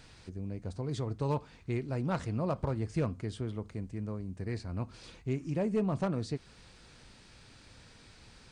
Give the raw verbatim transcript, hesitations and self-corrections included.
de una ikastola y sobre todo eh, la imagen, ¿no? La proyección, que eso es lo que entiendo interesa, ¿no? Eh, Iraide Manzano, ese